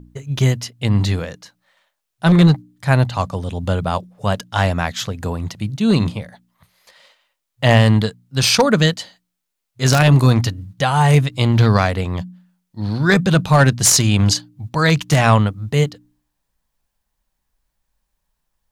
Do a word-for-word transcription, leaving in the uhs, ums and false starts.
get into it. I'm going to kind of talk a little bit about what I am actually going to be doing here. And the short of it is I am going to dive into writing, rip it apart at the seams, break down bit